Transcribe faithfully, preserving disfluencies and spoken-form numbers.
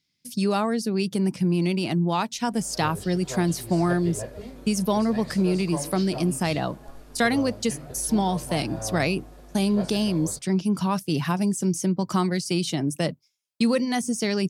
few hours a week in the community and watch how the staff really transforms these vulnerable communities from the inside out, starting with just small things, right? Playing games, drinking coffee, having some simple conversations that you wouldn't necessarily